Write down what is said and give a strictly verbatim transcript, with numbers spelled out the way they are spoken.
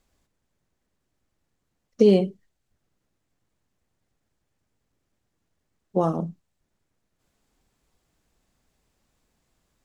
Sì, wow.